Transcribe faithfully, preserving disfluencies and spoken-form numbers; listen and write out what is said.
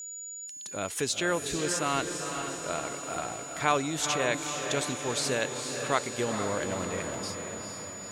uh, Fitzgerald Toussaint, uh, uh, Kyle Juszczyk, Justin Forsett, Crockett Gilmore, and Owen Daniels.